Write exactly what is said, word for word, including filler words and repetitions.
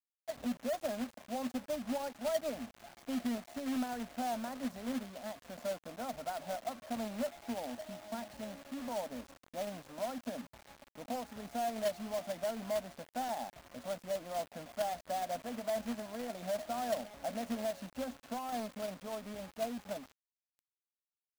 He didn't want a big white wedding. Speaking to Marie Claire magazine, the actress opened up about her upcoming nuptials to practicing keyboardist James Royton, reportedly saying that she wants a very modest affair. The twenty-eight-year-old confessed that a big event isn't really her style, admitting that she's just trying to enjoy the engagement.